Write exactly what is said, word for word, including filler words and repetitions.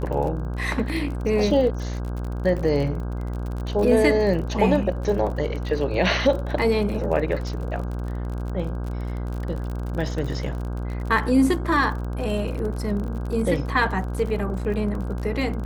그럼. 그 사실 네네. 저는 인쇄 저는 네. 베트남 네 죄송해요. 아니 아니. 계속 말이 겹치네요. 네. 그 말씀해 주세요. 아 인스타에 요즘 인스타 네. 맛집이라고 불리는 곳들은